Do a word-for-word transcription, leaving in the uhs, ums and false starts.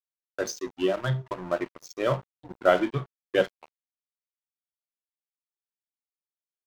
tarsi vieną con Mariceo ingrávido perto.